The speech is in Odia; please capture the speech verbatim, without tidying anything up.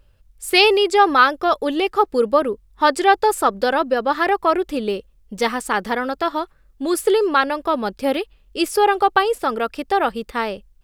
ସେ ନିଜ ମା'ଙ୍କ ଉଲ୍ଲେଖ ପୂର୍ବରୁ 'ହଜ୍ରତ' ଶବ୍ଦର ବ୍ୟବହାର କରୁଥିଲେ, ଯାହା ସାଧାରଣତଃ ମୁସଲିମ୍‌ମାନଙ୍କ ମଧ୍ୟରେ ଈଶ୍ୱରଙ୍କ ପାଇଁ ସଂରକ୍ଷିତ ରହିଥାଏ ।